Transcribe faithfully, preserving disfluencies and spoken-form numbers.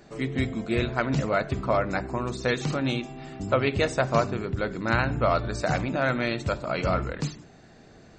توی گوگل همین عبارت کار نکن رو سرچ کنید تا به یکی از صفحات وبلاگ من به آدرس امین آرامش دات آی آر برسید.